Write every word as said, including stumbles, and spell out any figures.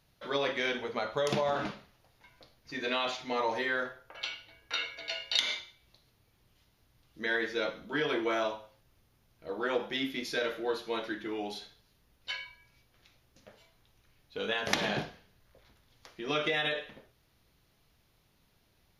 really good with my Pro Bar. See the notched model here. Marries up really well. A real beefy set of four splintery tools. So that's that. If you look at it,